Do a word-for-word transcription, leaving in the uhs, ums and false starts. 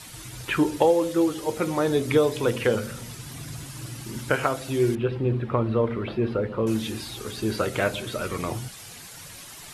to all those open-minded girls like her, perhaps you just need to consult or see a psychologist or see a psychiatrist, I don't know.